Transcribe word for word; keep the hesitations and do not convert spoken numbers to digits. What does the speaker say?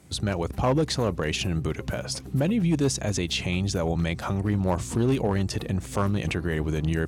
was met with public celebration in Budapest. Many view this as a change that will make Hungary more freely oriented and firmly integrated within European